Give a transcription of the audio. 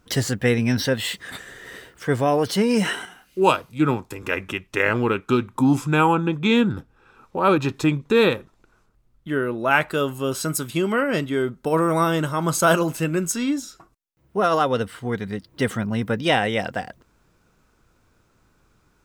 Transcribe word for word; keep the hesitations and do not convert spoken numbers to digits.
participating in such frivolity. What, you don't think I'd get down with a good goof now and again? Why would you think that? Your lack of a sense of humor and your borderline homicidal tendencies? Well, I would have worded it differently, but yeah, yeah, that.